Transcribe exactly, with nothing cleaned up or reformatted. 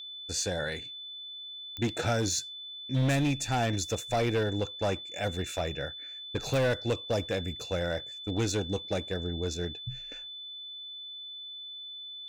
necessary because many times the fighter looked like every fighter. The cleric looked like every cleric. The wizard looked like every wizard.